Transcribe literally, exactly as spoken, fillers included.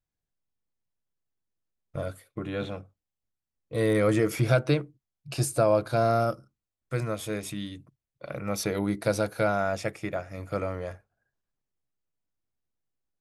Ah, qué curioso. Eh, oye, fíjate que estaba acá, pues no sé si, ah, no sé, ubicas acá a Shakira en Colombia.